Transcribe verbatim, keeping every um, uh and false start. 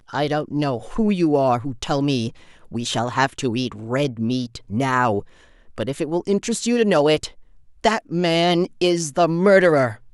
I don't know who you are who tell me we shall have to eat red meat now, but if it will interest you to know it, that man is the murderer.